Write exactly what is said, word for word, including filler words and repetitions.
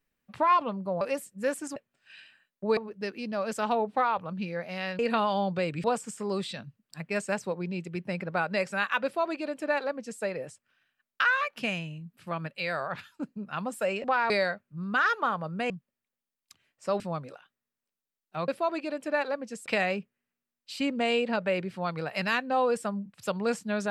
problem going. It's this is where the you know it's a whole problem here, and ate her own baby. What's the solution? I guess that's what we need to be thinking about next. And I, before we get into that, let me just say this: I came from an era. I'm gonna say it where my mama made so formula. Okay. Before we get into that, let me just okay. She made her baby formula, and I know it's some some listeners